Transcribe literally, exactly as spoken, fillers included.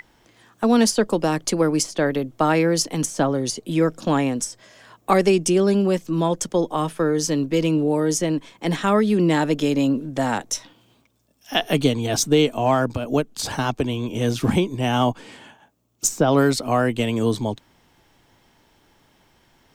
I want to circle back to where we started. Buyers and sellers, your clients. Are they dealing with multiple offers and bidding wars, and, and how are you navigating that? Again, yes, they are. But what's happening is right now, sellers are getting those multiple